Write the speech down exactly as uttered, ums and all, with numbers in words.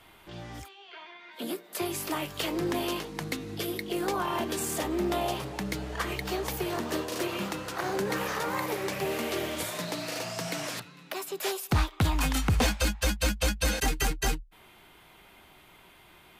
You taste like candy, eat you are this Sunday. I can feel the beat on my heart and beats. Cause you taste like candy.